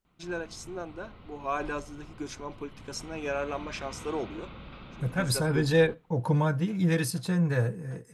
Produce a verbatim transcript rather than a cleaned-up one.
açısından da bu halihazırdaki göçmen politikasından yararlanma şansları oluyor. Çünkü tabii sadece okuma değil, ilerisi için de